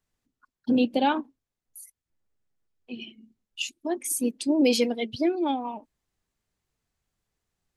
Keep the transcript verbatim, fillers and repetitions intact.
Anitra, euh, je crois que c'est tout, mais j'aimerais bien, euh,